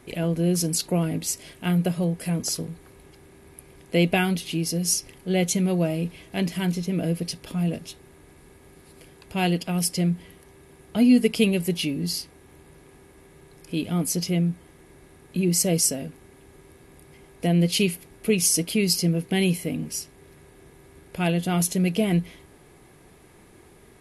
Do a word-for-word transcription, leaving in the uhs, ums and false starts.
the elders and scribes, and the whole council. They bound Jesus, led him away, and handed him over to Pilate. Pilate asked him, "Are you the king of the Jews?" He answered him, "You say so." Then the chief priests accused him of many things. Pilate asked him again,